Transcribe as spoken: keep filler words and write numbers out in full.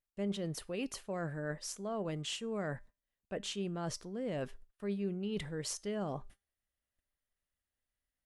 Vengeance waits for her, slow and sure, but she must live, for you need her still.